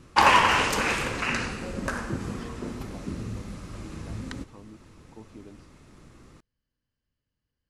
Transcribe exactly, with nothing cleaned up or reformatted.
coherence